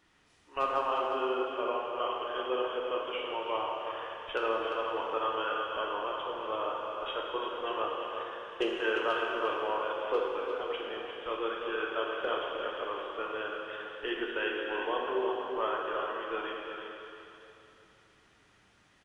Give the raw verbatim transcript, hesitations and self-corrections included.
من هم عرض سلام و خیر دارم خدمت شما و شنوندگان محترم برنامه‌تون و تشکر می‌کنم از اینکه وقتی رو ما اختصاص دارید. همچنین جا که تبریک عرض کنیم توسط عید سعید قربان رو و گرامی داریم.